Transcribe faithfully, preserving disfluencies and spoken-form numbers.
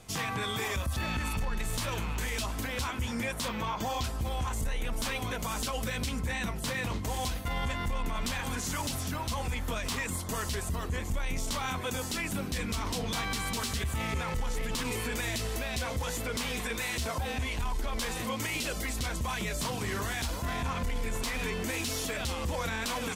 chandeliers. This word is so real, I mean it to my heart. I say I'm sanctified, so that means that I'm set apart. Meant for my master's use, only for his purpose. If I ain't striving to please him, then my whole life is worthless. Now what's the use in that? Now what's the means in that? The only outcome is for me to be smashed by his holy wrath. I mean this indignation poured out on this